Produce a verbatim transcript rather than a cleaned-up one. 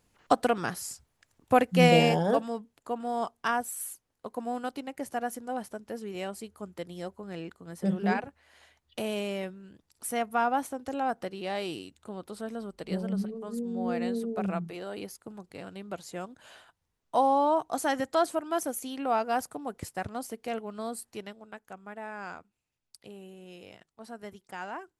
otro más, porque Ya. como, como has, o como uno tiene que estar haciendo bastantes videos y contenido con el, con el Ujú. celular, em, se va bastante la batería y como tú sabes, las baterías de los iPhones mueren súper Mm. rápido y es como que una inversión. O, o sea, de todas formas, así lo hagas como externo. Sé que algunos tienen una cámara, eh, o sea, dedicada.